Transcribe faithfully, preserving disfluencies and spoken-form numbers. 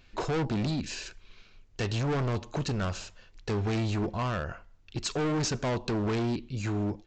core belief that you are not good enough the way you are. It's always about the way you